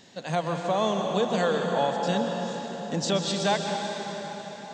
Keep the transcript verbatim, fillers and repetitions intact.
Have her phone with her often, and so if she's act